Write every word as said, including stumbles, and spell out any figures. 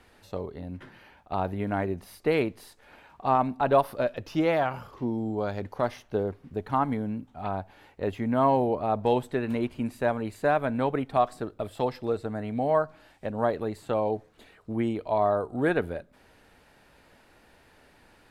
So in uh, the United States, um, Adolphe uh, Thiers, who uh, had crushed the, the Commune, uh, as you know, uh, boasted in eighteen seventy-seven, nobody talks of, of socialism anymore, and rightly so. We are rid of it.